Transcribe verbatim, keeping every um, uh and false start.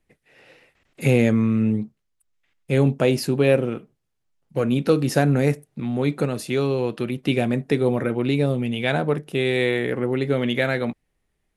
Em, es un país súper bonito, quizás no es muy conocido turísticamente como República Dominicana, porque República Dominicana, como